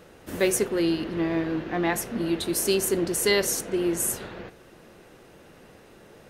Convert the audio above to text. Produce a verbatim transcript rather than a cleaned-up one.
Basically, you know, I'm asking you to cease and desist these